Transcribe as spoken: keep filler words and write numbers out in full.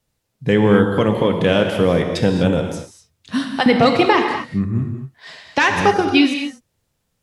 They were quote unquote dead for like ten minutes. And they both came back. Mm-hmm. That's what confused